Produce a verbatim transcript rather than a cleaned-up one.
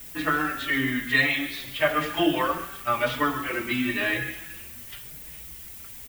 Turn to James chapter four. Um, that's where we're going to be today.